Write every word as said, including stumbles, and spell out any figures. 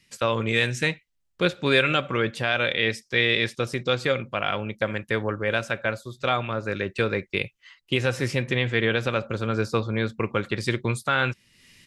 estadounidense, pues pudieron aprovechar este, esta situación para únicamente volver a sacar sus traumas del hecho de que quizás se sienten inferiores a las personas de Estados Unidos por cualquier circunstancia